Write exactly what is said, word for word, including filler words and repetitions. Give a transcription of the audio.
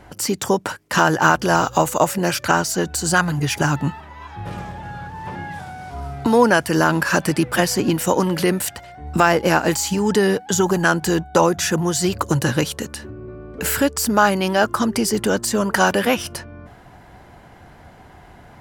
Nazi-Trupp Karl Adler auf offener Straße zusammengeschlagen. Monatelang hatte die Presse ihn verunglimpft, weil er als Jude sogenannte deutsche Musik unterrichtet. Fritz Meininger kommt die Situation gerade recht.